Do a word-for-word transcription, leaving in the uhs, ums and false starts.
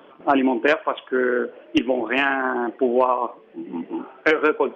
alimentaire parce qu'ils ne vont rien pouvoir récolter.